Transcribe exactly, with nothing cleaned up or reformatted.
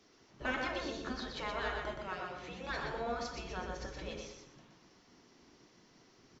Larger vehicles will travel underground, freeing up more space on the surface.